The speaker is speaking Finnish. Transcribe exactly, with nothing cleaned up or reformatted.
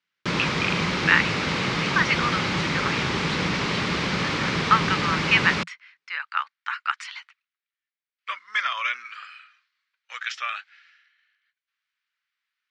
Näin. Millaisin odotuksen ja ajatuksen alkavaa kevättyökautta katselet? No minä olen oikeastaan